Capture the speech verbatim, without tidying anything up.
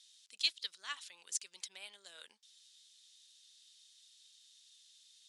The gift of laughing was given to man alone.